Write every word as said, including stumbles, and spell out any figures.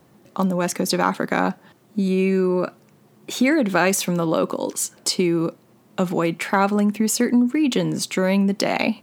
on the west coast of Africa, you hear advice from the locals to avoid traveling through certain regions during the day.